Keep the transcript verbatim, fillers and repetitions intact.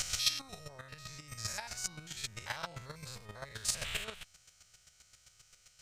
Sure is the exact solution the algorithms of writers set forth.